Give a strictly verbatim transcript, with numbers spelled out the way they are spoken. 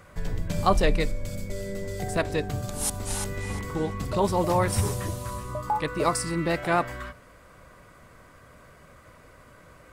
I'll take it. Accept it. Cool. Close all doors. Get the oxygen back up.